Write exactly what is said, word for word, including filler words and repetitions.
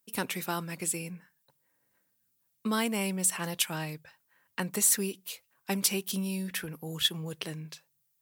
Countryfile magazine. My name is Hannah Tribe, and this week I'm taking you to an autumn woodland.